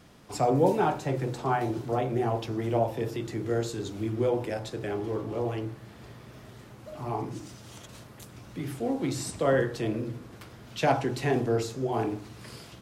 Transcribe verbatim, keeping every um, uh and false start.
So I will not take the time right now to read all fifty-two verses. We will get to them, Lord willing. Um, before we start in chapter ten, verse one,